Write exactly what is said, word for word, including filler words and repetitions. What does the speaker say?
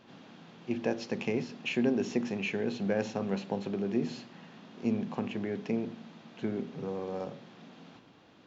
If that's the case, shouldn't the six insurers bear some responsibilities in contributing to uh